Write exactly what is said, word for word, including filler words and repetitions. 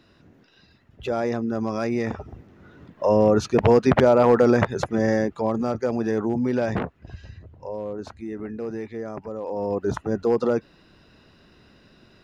चाय हमने मंगाई है और इसके बहुत ही प्यारा होटल है। इसमें कॉर्नर का मुझे रूम मिला है और इसकी ये विंडो देखे यहाँ पर, और इसमें दो तरह